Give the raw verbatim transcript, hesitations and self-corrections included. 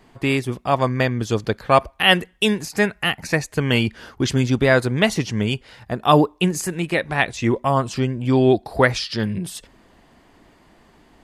ideas with other members of the club, and instant access to me, which means you'll be able to message me and I will instantly get back to you answering your questions.